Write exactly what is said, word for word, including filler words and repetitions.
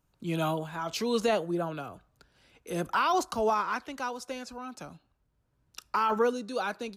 You know, how true is that? We don't know. If I was Kawhi, I think I would stay in Toronto. I really do. I think